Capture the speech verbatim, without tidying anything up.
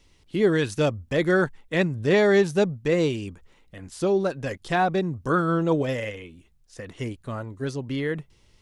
Here is the beggar, and there is the babe, and so let the cabin burn away, said Hacon Grizzlebeard.